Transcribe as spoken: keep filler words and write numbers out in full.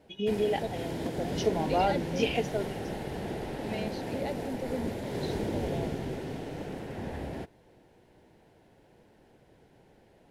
اتنين ليه لأ، طب يعني نتماشوا مع إيه بعض، دي أقدم حصة ودي حصة. ماشي، إيه أقدم طب النقاش؟